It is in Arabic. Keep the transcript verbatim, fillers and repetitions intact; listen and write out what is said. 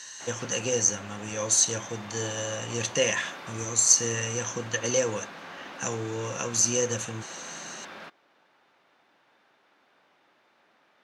ياخد أجازة، ما بيعوزش ياخد يرتاح، ما بيعوزش ياخد علاوة أو أو زيادة في الم